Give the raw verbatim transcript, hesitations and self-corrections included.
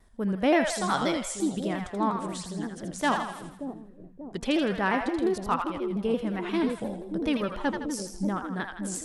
When the bear saw this, he began to long for some nuts himself. The tailor dived into his pocket and gave him a handful, but they were pebbles, not nuts.